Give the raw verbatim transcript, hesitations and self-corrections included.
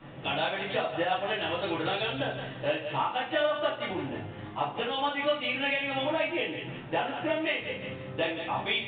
කඩාවැදිච්ච අධ්‍යාපනය නැවත ගොඩනගන්න සාකච්ඡාවක්වත් තිබුණේ නැහැ. අත්නෝමතිකව තීරණ ගැනීම මොකටයි කියන්නේ? දැනුත් කරන්නේ. දැන් අපි